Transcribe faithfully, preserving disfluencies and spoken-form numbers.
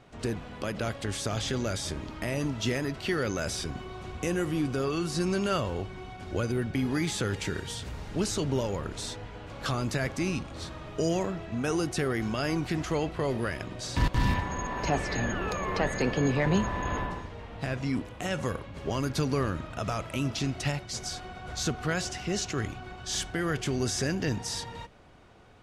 by Doctor Sasha Lessin and Janet Kira Lessin. Interview those in the know, whether it be researchers, whistleblowers, contactees, or military mind control programs. Testing. Testing. Can you hear me? Have you ever wanted to learn about ancient texts, suppressed history, spiritual ascendance,